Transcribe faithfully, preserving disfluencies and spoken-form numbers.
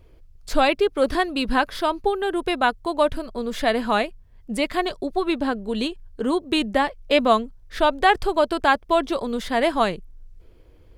ছয়টি প্রধান বিভাগ সম্পূর্ণরূপে বাক্য গঠন অনুসারে হয়, যেখানে উপবিভাগগুলি রূপবিদ্যা এবং শব্দার্থগত তাৎপর্য অনুসারে হয়।